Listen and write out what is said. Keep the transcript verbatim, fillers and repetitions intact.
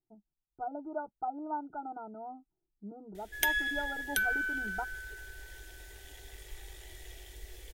ಪಳಗಿರೋ ಪೈಲ್ವಾನ್ ಕಣೋ ನಾನು. ನಿನ್ ರಕ್ತ ಸುರಿಯೋವರೆಗೂ ಹೊಡಿತೀನಿ ಬಾ.